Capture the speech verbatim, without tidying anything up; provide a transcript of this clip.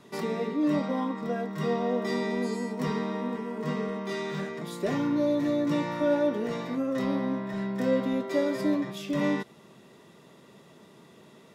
Say you won't let go. I'm standing in a crowded room, but it doesn't change.